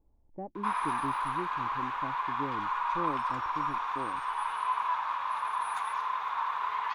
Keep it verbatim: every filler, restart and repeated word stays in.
That instant they positioned him across the room, hurled by cosmic force.